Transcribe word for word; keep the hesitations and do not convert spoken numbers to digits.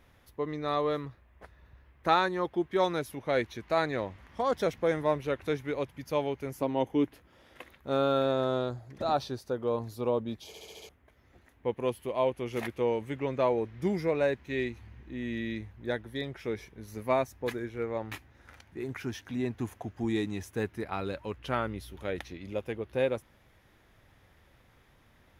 wspominałem, tanio kupione, słuchajcie, tanio. Chociaż powiem wam, że jak ktoś by odpicował ten samochód, ee, da się z tego zrobić po prostu auto, żeby to wyglądało dużo lepiej i jak większość z was, podejrzewam, większość klientów kupuje niestety, ale oczami, słuchajcie, i dlatego teraz